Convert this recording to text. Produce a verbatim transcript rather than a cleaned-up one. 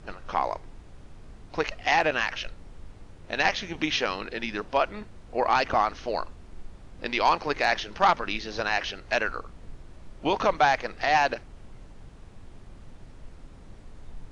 in a column. Click Add an Action. An action can be shown in either button or icon form. In the OnClick Action Properties is an action editor. We'll come back and add